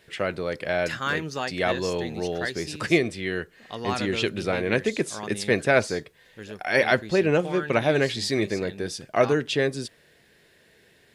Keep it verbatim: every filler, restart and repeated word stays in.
tried to like add Times like, like Diablo this, roles crises, basically into your into your ship design, and I think it's it's fantastic. I, I've played enough of it, but I haven't actually seen anything like this. Are there chances